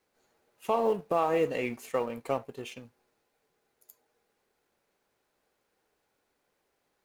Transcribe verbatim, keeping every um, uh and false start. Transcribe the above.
followed by an egg-throwing competition.